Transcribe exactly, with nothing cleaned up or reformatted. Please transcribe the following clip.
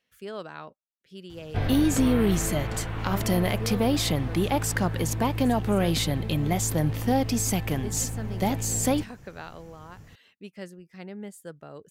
feel about P D A. Easy reset. After an activation, the X COP is back in operation in less than thirty seconds. That's safe. Talk about a lot because we kind of miss the boat.